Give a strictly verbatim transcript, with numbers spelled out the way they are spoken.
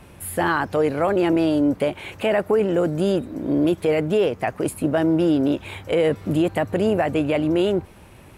erroneamente che era quello di mettere a dieta questi bambini, eh, dieta priva degli alimenti